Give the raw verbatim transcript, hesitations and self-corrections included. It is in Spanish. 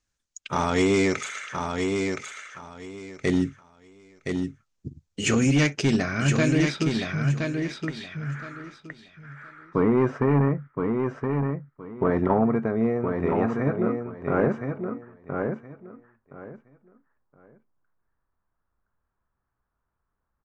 A ver, a ver, a ver, el, el, yo diría que la yo hágalo diría eso, que la hágalo eso, Puede ser, ¿eh? Puede ser, ¿eh? O el nombre también, o el debería nombre ser, ¿no? también, A debería ver, ser, ¿no? A ver. A ver.